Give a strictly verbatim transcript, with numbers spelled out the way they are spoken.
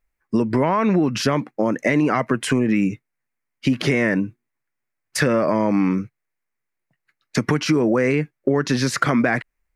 LeBron will jump on any opportunity he can to um to put you away or to just come back